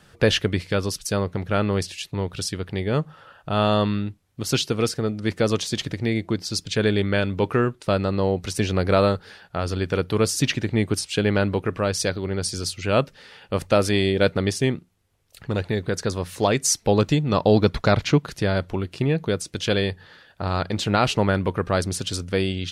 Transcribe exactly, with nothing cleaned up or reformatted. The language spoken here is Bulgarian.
тежка, бих казал, специално към края, но изключително красива книга. Ам, в същата връзка бих казал, че всичките книги, които са спечелили Man Booker, това е една много престижна награда а, за литература, всичките книги, които са спечелили Man Booker Prize, всяка година си заслужават. В тази ред на мисли една книга, която се казва Flights, Полети, на Олга Токарчук. Тя е полекиня, която спечели uh, International Man Booker Prize, мисля, че за две хиляди